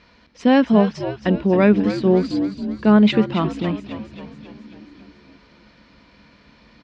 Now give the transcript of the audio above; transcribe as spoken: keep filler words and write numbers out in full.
Serve hot and pour over the sauce, garnish with parsley.